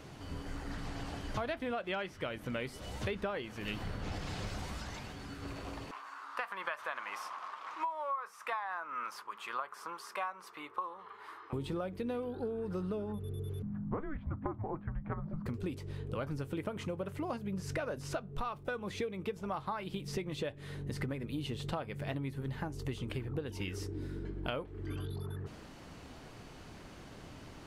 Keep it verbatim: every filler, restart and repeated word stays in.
I definitely like the ice guys the most. They die easily. Definitely best enemies. More scans. Would you like some scans, people? Would you like to know all the lore? Evaluation of plasma artillery cannons is complete. The weapons are fully functional, but a flaw has been discovered. Subpar thermal shielding gives them a high heat signature. This could make them easier to target for enemies with enhanced vision capabilities. Oh.